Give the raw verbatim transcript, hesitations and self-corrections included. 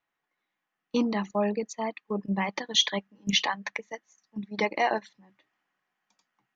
In der Folgezeit wurden weitere Strecken instand gesetzt und wieder eröffnet.